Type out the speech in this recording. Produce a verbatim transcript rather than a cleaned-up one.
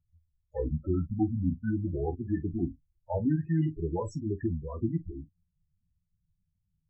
അരിക്കഴിക്കുന്നത് നിർത്തിയെന്ന് വാർത്ത കേട്ടപ്പോൾ അമേരിക്കയിലെ പ്രവാസികളൊക്കെ നടുങ്ങിപ്പോയി.